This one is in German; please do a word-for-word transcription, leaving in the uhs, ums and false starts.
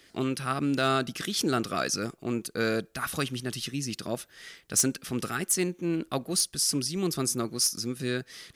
und haben da die Griechenlandreise und äh, da freue ich mich natürlich riesig drauf. Das sind vom dreizehnten August bis zum siebenundzwanzigsten August sind wir